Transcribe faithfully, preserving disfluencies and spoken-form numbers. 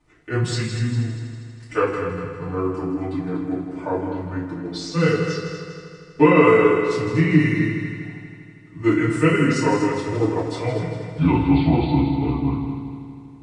M C U Captain America wielding it will probably make the most sense. But to me, the Infinity Saga is more about Tony. Yeah, that's what I said.